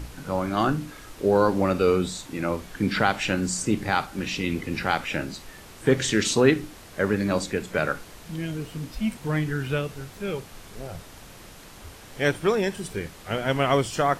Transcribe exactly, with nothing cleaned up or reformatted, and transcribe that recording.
going on, or one of those, you know, contraptions, C PAP machine contraptions. Fix your sleep, everything else gets better. Yeah, there's some teeth grinders out there too. Yeah. Yeah, it's really interesting. I, I mean, I was shocked